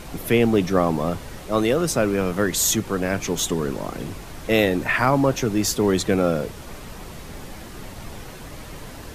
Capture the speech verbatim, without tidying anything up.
family drama. On the other side, we have a very supernatural storyline. And how much are these stories going to